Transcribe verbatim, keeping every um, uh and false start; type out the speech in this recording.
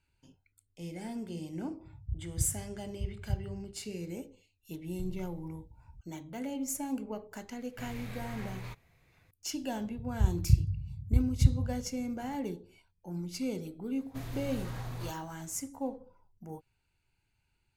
era ng'eno gy'osanga n'ebika by'omuceere eby'enjawulo naddala ebisangibwa ku katale ka Uganda. Kigambibwa nti ne mu kibuga ky'e Mbale omuceere guli ku bbeeyi ya wansiko.